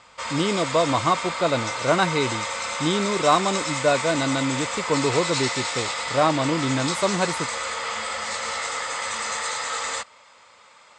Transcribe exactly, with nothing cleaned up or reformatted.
ನೀನೊಬ್ಬ ಮಹಾಪುಕ್ಕಲನು, ರಣಹೇಡಿ. ನೀನು ರಾಮನು ಇದ್ದಾಗ ನನ್ನನ್ನು ಎತ್ತಿಕೊಂಡು ಹೋಗಬೇಕಿತ್ತು. ರಾಮನು ನಿನ್ನನ್ನು ಸಂಹರಿಸು